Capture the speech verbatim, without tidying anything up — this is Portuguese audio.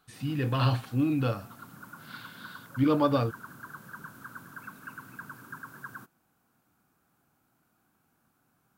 Cília, Barra Funda, Vila Madalena.